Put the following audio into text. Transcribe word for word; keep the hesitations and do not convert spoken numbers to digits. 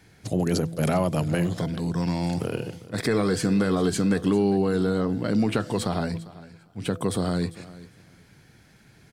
como que se esperaba también. No, tan duro, no. Sí. Es que la lesión de la lesión de club, el, hay muchas cosas ahí. Muchas cosas ahí.